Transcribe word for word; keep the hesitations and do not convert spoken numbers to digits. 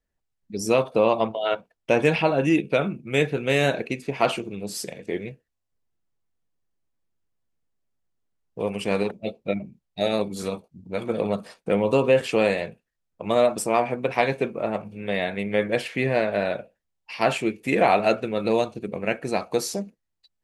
بالظبط اه. اما تلاتين حلقه دي فاهم مية في المية اكيد في حشو في النص يعني فاهمني. ومشاهدات أكتر. اه بالظبط فاهم؟ بيبقى بيبقى الموضوع بايخ شويه يعني. اما انا بصراحه بحب الحاجه تبقى م- يعني ما يبقاش فيها حشو كتير، على قد ما اللي هو انت تبقى مركز على القصه